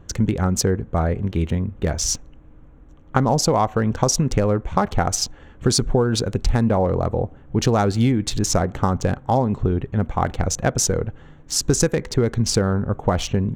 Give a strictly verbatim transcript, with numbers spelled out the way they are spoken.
can be answered by engaging guests. I'm also offering custom-tailored podcasts for supporters at the ten dollars level, which allows you to decide content I'll include in a podcast episode, specific to a concern or question